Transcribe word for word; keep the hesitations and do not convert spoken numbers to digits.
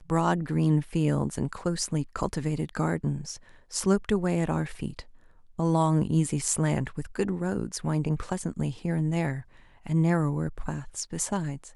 Broad green fields and closely cultivated gardens sloped away at our feet, a long, easy slant with good roads winding pleasantly here and there, and narrower paths besides.